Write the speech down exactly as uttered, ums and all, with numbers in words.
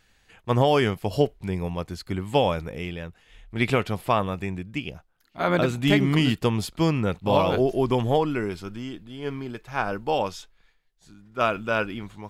Man har ju en förhoppning om att det skulle vara en alien. Men det är klart som fan att det inte är det. Ja, men alltså det, det är ju mytomspunnet bara. Och, och de håller det så. Det är, det är en militärbas där, där information